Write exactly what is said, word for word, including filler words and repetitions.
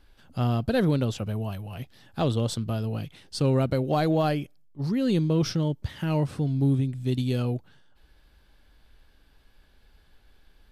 Uh, but everyone knows Rabbi Y Y. That was awesome, by the way. So Rabbi Y Y, really emotional, powerful, moving video.